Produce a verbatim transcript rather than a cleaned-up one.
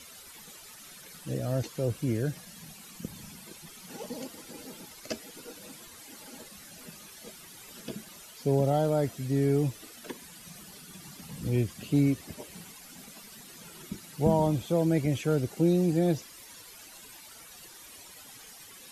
They are still here. So what I like to do is keep, well, I'm still making sure the queen's in his